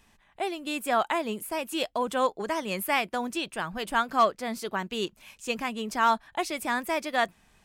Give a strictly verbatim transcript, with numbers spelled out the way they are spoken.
二零一九二零赛季欧洲五大联赛冬季转会窗口正式关闭。先看英超，二十强在这个